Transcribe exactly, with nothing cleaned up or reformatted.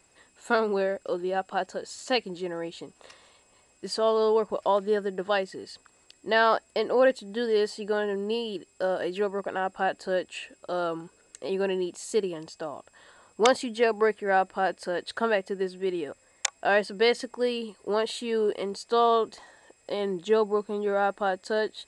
firmware of the iPod Touch second generation. This all will work with all the other devices. Now, in order to do this, you're going to need uh, a jailbroken iPod Touch, um, and you're going to need Cydia installed. Once you jailbreak your iPod Touch, come back to this video. Alright, so basically, once you installed and jailbroken your iPod Touch,